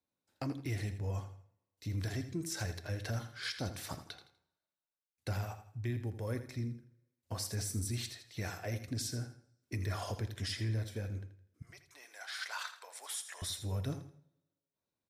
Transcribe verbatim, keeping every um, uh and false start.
am Erebor, die im dritten Zeitalter stattfand. Da Bilbo Beutlin, aus dessen Sicht die Ereignisse in der Hobbit geschildert werden, mitten in der Schlacht bewusstlos wurde,